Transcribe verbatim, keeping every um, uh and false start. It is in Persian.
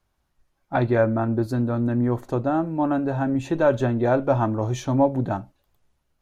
اگر من به زندان نمی افتادم مانند همیشه در جنگل به همراه شما بودم.